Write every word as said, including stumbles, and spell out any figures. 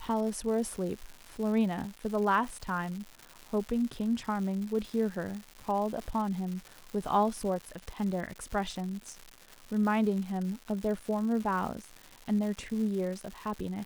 Alice were asleep, Florina, for the last time, hoping King Charming would hear her, called upon him with all sorts of tender expressions, reminding him of their former vows and their two years of happiness.